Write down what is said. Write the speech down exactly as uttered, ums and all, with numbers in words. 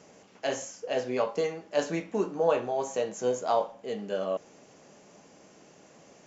as as we obtain as we put more and more sensors out in the